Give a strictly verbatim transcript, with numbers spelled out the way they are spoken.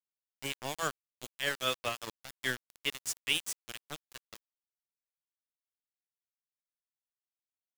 they are aware of uh, what your kid is facing when it comes to